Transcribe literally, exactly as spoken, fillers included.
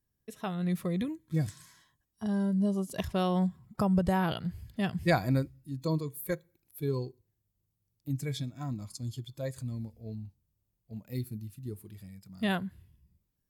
dit gaan we nu voor je doen. Ja. Uh, dat het echt wel kan bedaren. Ja, ja en dat, je toont ook vet veel interesse en aandacht. Want je hebt de tijd genomen om, om even die video voor diegene te maken. Ja.